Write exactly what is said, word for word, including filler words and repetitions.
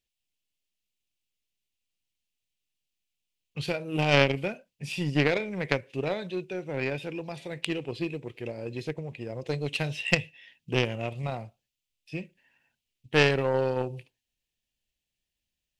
O sea, la verdad, si llegaran y me capturaran, yo trataría de ser lo más tranquilo posible, porque la verdad yo sé como que ya no tengo chance de ganar nada, ¿sí? Pero